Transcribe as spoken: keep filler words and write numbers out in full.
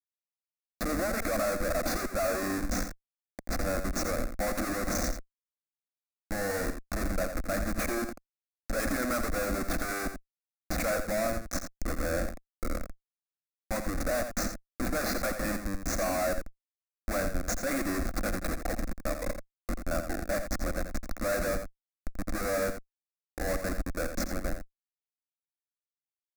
Harmonica è accetta is uh, it's a modulus for given that the magnitude. So if you remember there were two straight lines with the, the modulus x, it's basically making inside when it's negative turn into a positive number. For example, x when it's greater than zero or negative x when it's